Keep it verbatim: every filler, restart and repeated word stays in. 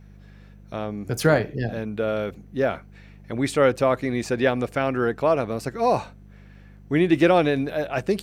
Um, That's right. Yeah. And uh, yeah. And we started talking and he said, yeah, I'm the founder at Cloud Hub. I was like, oh, we need to get on. And I think